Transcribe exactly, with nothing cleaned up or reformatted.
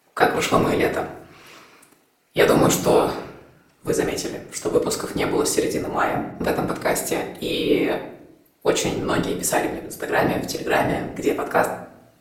Как прошло мое лето? Я думаю, что вы заметили, что выпусков не было с середины мая в этом подкасте, и очень многие писали мне в Инстаграме, в Телеграме, где подкаст,